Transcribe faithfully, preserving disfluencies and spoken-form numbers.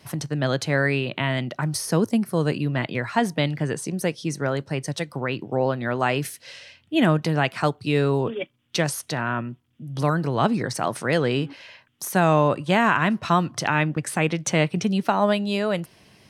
into the military. And I'm so thankful that you met your husband, because it seems like he's really played such a great role in your life, you know, to like help you yeah. just um, learn to love yourself, really. Mm-hmm. So yeah, I'm pumped. I'm excited to continue following you and